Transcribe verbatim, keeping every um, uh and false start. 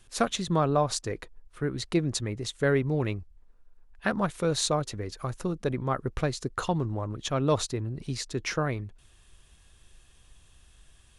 Such is my last stick, for it was given to me this very morning. At my first sight of it, I thought that it might replace the common one which I lost in an Easter train.